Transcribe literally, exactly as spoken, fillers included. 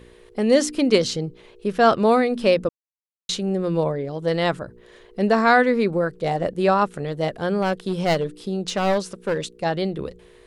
In this condition, he felt more incapable of finishing the memorial than ever, and the harder he worked at it, the oftener that unlucky head of King Charles the First got into it.